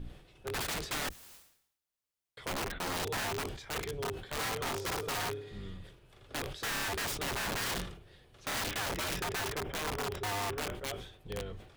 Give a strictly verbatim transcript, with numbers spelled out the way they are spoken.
and that is how comical or octagonal chaos of the obsessive. It's actually decently comparable to the Red Rat. Yeah.